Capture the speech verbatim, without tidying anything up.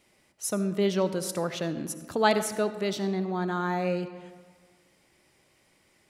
some visual distortions, kaleidoscope vision in one eye,